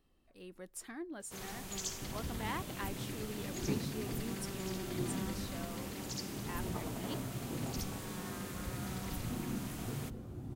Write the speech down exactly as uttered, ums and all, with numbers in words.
A return listener, welcome back. I truly appreciate you tuning into the show after a week.